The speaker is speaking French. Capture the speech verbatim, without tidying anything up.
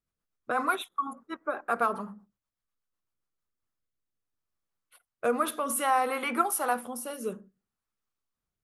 Bah, moi, je pensais pas... Ah, pardon. Euh, moi, je pensais à l'élégance à la française.